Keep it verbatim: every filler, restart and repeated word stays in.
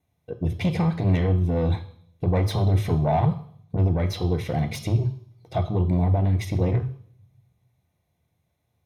with Peacock, and they're the, the rights holder for Raw. They're the rights holder for N X T. We'll talk a little bit more about N X T later.